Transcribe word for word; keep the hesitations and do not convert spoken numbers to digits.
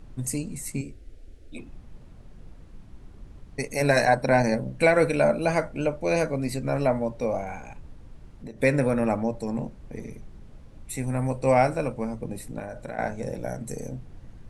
Sí, sí. En la, atrás, eh, claro que la, la, la puedes acondicionar la moto a, depende, bueno, la moto, ¿no? Eh, si es una moto alta, lo puedes acondicionar atrás y adelante.